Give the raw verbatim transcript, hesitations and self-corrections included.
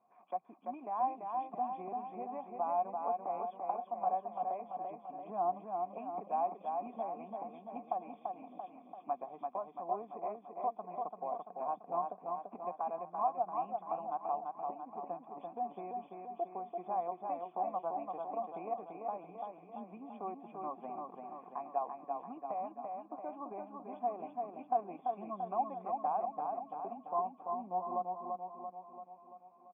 já que milhares de estrangeiros reservaram hotéis para comemorar as festas de fim de ano em cidades israelenses e palestinas. Mas a resposta hoje é totalmente oposta. A Atlanta se prepara novamente para um Natal sem visitantes estrangeiros, depois que Israel fechou novamente as fronteiras do país em vinte e oito de novembro. Ainda há o turismo interno, porque os governos israelense e palestino não decretaram, por enquanto, um novo lockdown.